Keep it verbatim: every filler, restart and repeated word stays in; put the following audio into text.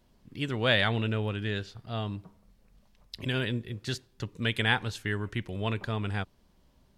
either way, I want to know what it is. Um, you know, and, and just to make an atmosphere where people want to come and have